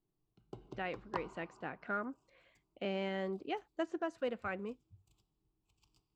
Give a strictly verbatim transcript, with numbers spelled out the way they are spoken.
diet for great sex dot com. And yeah, that's the best way to find me.